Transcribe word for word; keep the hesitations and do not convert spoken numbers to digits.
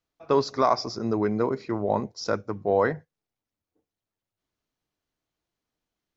those glasses in the window if you want, said the boy.